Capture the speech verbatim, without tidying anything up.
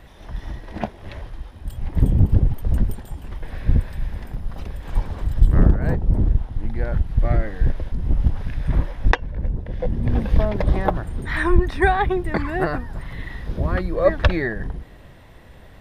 Alright, you got fire. You follow the camera. I'm trying to move. Why are you up here?